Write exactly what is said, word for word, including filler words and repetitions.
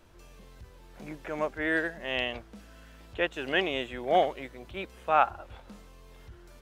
You come up here and catch as many as you want. You can keep five.